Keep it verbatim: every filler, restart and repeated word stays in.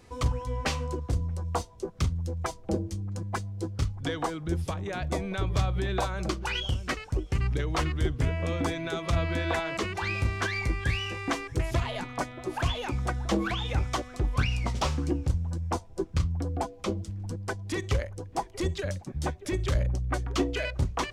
There will be fire in a Babylon. There will be blood in a Babylon. Fire, fire, fire. Teacher, teacher, teacher.